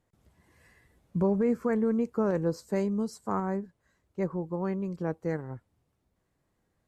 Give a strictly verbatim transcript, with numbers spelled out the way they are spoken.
Bobby fue el único de los Famous Five que jugó en Inglaterra.